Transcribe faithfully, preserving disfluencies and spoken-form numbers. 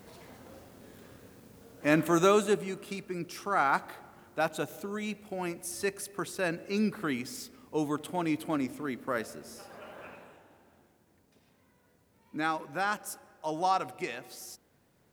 And for those of you keeping track, that's a three point six percent increase over twenty twenty-three prices. Now, that's a lot of gifts.